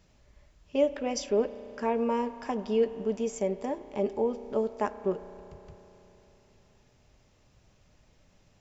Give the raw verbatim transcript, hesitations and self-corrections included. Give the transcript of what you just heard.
Hillcrest Road, Karma Kagyud Buddhist Centre and Old Toh Tuck Road.